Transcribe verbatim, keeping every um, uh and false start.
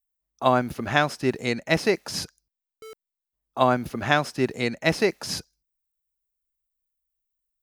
I'm from Housestead in Essex. I'm from Housestead in Essex.